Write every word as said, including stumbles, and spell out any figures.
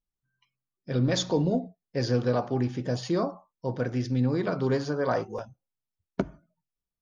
El més comú és el de la purificació o per disminuir la duresa de l'aigua.